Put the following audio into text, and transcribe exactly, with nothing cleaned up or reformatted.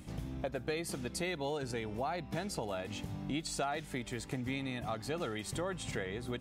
At the base of the table is a wide pencil edge. Each side features convenient auxiliary storage trays, which